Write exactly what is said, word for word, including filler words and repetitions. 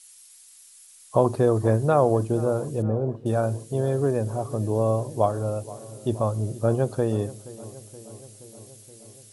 OK OK，那我觉得也没问题啊，因为瑞典它很多玩儿的地方，你完全可以